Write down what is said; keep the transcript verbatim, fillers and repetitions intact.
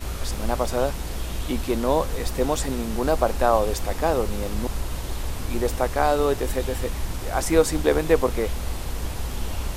la semana pasada y que no estemos en ningún apartado destacado, ni en y destacado, etc, etcétera. Ha sido simplemente porque